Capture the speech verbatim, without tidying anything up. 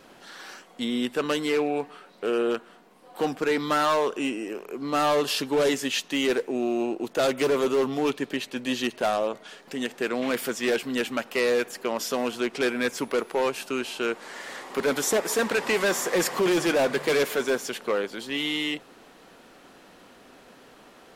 E também eu uh, comprei mal, e mal chegou a existir o, o tal gravador multipista digital. Tinha que ter um e fazia as minhas maquetes com sons de clarinete superpostos. Uh, portanto, sempre, sempre tive essa, essa curiosidade de querer fazer essas coisas. E